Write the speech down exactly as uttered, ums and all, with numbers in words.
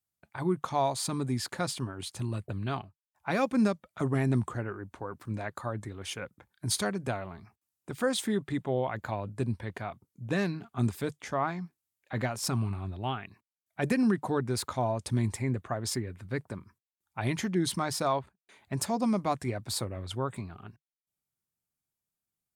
I would call some of these customers to let them know. I opened up a random credit report from that car dealership and started dialing. The first few people I called didn't pick up. Then, on the fifth try, I got someone on the line. I didn't record this call to maintain the privacy of the victim. I introduced myself and told them about the episode I was working on.